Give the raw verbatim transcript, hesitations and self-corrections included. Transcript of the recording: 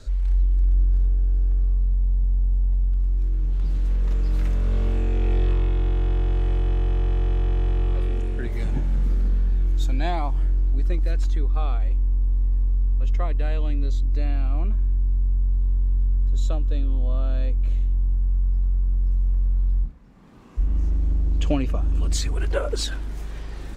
Pretty good. So now we think that's too high. Let's try dialing this down to something like twenty-five. Let's see what it does.